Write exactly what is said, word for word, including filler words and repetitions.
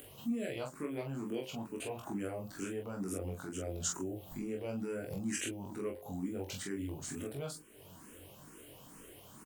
Nie, ja w programie wyborczym od początku miałem, że nie będę zamykać żadnych szkół i nie będę niszczył dorobku i nauczycieli, i uczniów. Natomiast